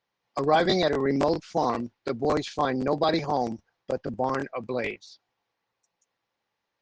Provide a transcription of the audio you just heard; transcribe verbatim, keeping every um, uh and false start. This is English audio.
Arriving at a remote farm, the boys find nobody home but the barn ablaze.